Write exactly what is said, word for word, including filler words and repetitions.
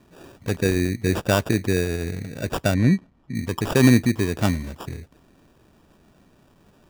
that they, they started uh, experiment, but the community is coming actually.